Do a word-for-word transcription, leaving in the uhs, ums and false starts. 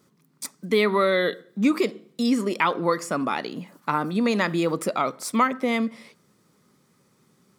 there were, you could easily outwork somebody. Um, you may not be able to outsmart them.